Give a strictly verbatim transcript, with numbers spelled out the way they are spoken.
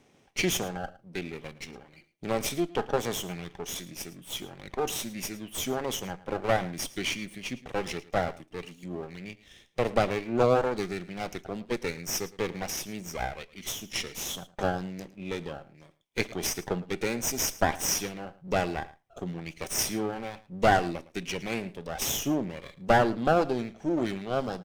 Ci sono delle ragioni. Innanzitutto, cosa sono i corsi di seduzione? I corsi di seduzione sono programmi specifici progettati per gli uomini per dare loro determinate competenze per massimizzare il successo con le donne. E queste competenze spaziano dalla comunicazione, dall'atteggiamento da assumere, dal modo in cui un uomo